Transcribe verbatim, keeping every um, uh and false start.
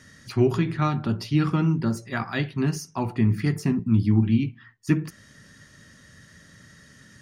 Historiker datieren das Ereignis auf den vierzehnten Juli siebzehnhundertfünfundvierzig.